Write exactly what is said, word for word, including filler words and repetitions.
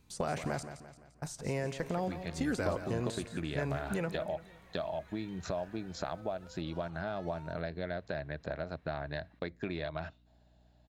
slash mask and checking all tiers out and, and you know จะออกจะออกวิ่งซ้อมวิ่งสามวันสี่วันห้าวันอะไรก็แล้วแต่ในแต่ละสัปดาห์เนี่ยไปเกลี่ยมา